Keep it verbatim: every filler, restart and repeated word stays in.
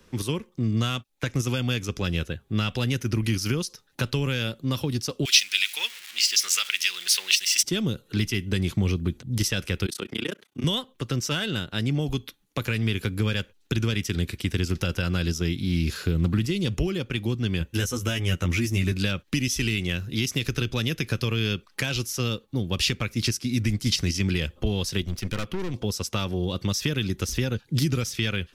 взор на так называемые экзопланеты, на планеты других звезд, которые находятся очень далеко, естественно, за пределами Солнечной системы, лететь до них может быть десятки, а то и сотни лет, но потенциально они могут, по крайней мере, как говорят предварительные какие-то результаты анализа и их наблюдения, более пригодными для создания там жизни или для переселения. Есть некоторые планеты, которые, кажется, ну, вообще практически идентичны Земле по средним температурам, по составу атмосферы, литосферы, гидросферы.